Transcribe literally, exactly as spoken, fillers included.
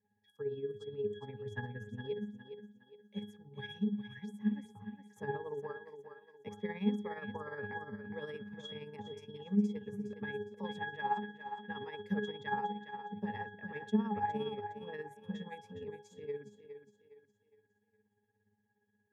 for you to meet twenty percent of this need, it's way more satisfying. So I had a little work experience where we're, we're really pushing the team to, this is my full-time job, not my coaching job, but at, at my job, I was pushing my team to